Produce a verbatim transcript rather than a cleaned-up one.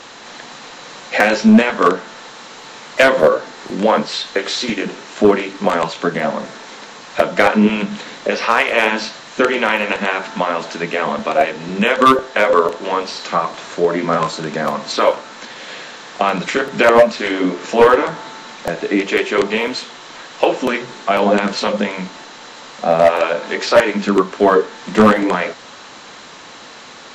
has never, ever once exceeded forty miles per gallon. I've gotten as high as thirty-nine and a half miles to the gallon, but I have never, ever once topped forty miles to the gallon. So, on the trip down to Florida at the H H O Games, hopefully I will have something uh, exciting to report during my